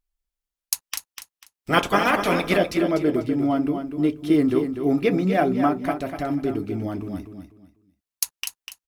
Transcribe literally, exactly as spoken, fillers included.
Ng'ato ka ng'ato nigi ratiro mar bedo gi mwandu ne kendo onge minyal ma kata tam bedo gi mwandu ne.